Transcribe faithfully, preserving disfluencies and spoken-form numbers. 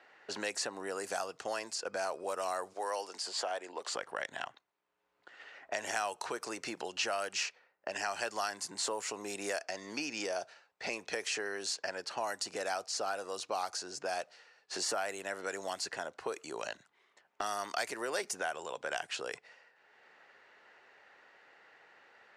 make some really valid points about what our world and society looks like right now, and how quickly people judge, and how headlines and social media and media paint pictures, and it's hard to get outside of those boxes that society and everybody wants to kind of put you in. Um, I could relate to that a little bit, actually.